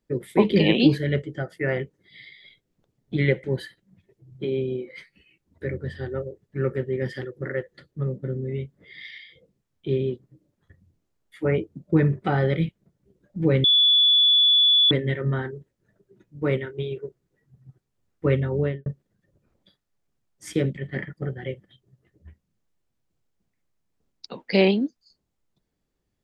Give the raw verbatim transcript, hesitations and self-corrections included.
Yo fui Ok. quien le puse el epitafio a él y le puse, y espero que sea lo, lo que diga sea lo correcto, no me acuerdo muy bien. Y fue buen padre, buen, buen hermano, buen amigo, buen abuelo, siempre te recordaremos. Ok.